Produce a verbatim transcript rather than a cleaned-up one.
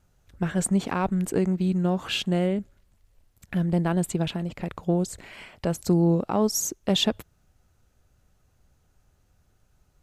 Mach es nicht abends irgendwie noch schnell, ähm, denn dann ist die Wahrscheinlichkeit groß, dass du aus erschöpft